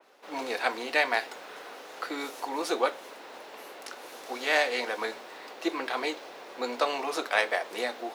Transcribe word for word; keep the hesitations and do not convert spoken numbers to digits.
มึงอย่าทำนี้ได้ไหมคือกูรู้สึกว่ากูแย่เองแหละมึงที่มันทำให้มึงต้องรู้สึกอะไรแบบนี้กู